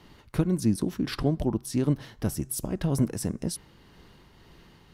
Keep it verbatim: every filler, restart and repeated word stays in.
können Sie so viel Strom produzieren, dass Sie zweitausend S M S